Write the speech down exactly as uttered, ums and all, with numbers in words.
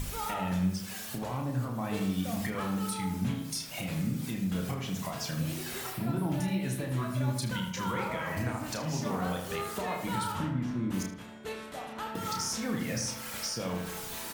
And Ron and Hermione go to meet him in the potions classroom. Little D is then revealed to be Draco, not Dumbledore like they thought, because previously it was to Sirius. So